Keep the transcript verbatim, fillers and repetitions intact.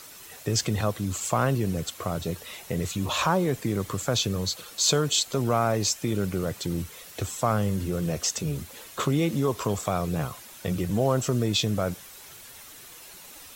This can help you find your next project, and if you hire theater professionals, search the Rise Theater directory to find your next team. Create your profile now and get more information by